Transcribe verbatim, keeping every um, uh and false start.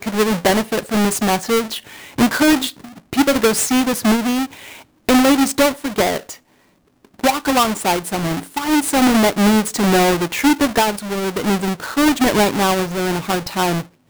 could really benefit from this message. Encourage people to go see this movie. And ladies, don't forget, walk alongside someone. Find someone that needs to know the truth of God's word, that needs encouragement right now as they're in a hard time.